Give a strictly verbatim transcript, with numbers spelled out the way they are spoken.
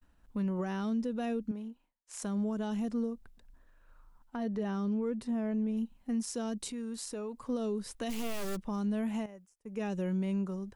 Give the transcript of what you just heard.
when round about me, somewhat I had looked, I downward turned me, and saw two so close the hair upon their heads together mingled,